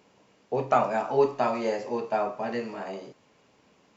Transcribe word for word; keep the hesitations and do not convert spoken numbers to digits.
Old Town ya Old Town yes Old Town pardon my